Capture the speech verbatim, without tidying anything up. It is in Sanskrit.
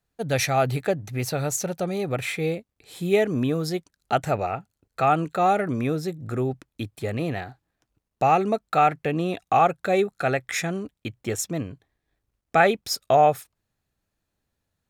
दशाधिकद्विसहस्रतमे वर्षे हियर् म्यूसिक् अथवा कान्कार्ड् म्यूसिक् ग्रूप् इत्यनेन पाल्मक्कार्ट्नी आर्कैव् कलेक्शन् इत्यस्मिन् पैप्स् आफ्